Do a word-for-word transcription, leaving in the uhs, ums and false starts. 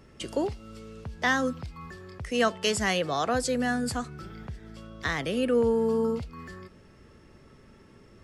주고 다운. 귀 어깨 사이 멀어지면서 아래로